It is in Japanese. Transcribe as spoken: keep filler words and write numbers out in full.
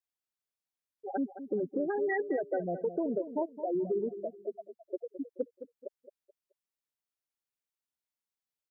あ、でも基本のやつだったらもうほとんどパスタ茹でるしかない。